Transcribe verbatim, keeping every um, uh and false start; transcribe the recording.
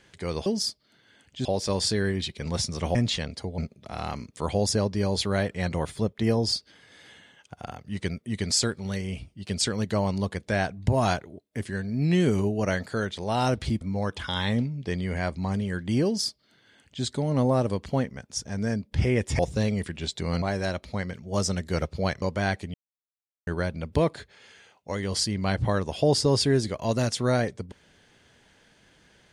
Go to the wholes, just wholesale series. You can listen to the whole mention to one um, for wholesale deals, right, and or flip deals. Uh, you can you can certainly you can certainly go and look at that. But if you're new, what I encourage a lot of people, more time than you have money or deals, just go on a lot of appointments and then pay a whole thing if you're just doing why that appointment wasn't a good appointment. Go back and you read in a book, or you'll see my part of the wholesale series. You go, oh, that's right. The